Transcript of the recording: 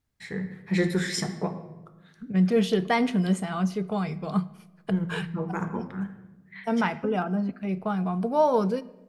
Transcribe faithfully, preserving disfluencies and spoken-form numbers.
是还是就是想逛？我们就是单纯的想要去逛一逛，嗯，好吧，好吧，但买不了，但是可以逛一逛。不过我最